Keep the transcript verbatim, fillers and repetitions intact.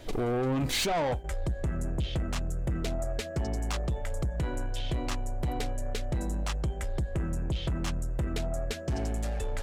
und ciao.